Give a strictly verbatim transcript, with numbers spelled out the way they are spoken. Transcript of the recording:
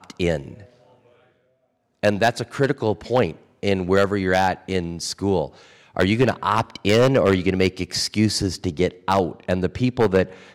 in. And that's a critical point in wherever you're at in school. Are you going to opt in, or are you going to make excuses to get out? And the people that